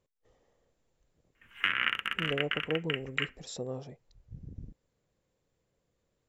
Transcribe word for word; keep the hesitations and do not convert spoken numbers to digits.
давай попробуем других персонажей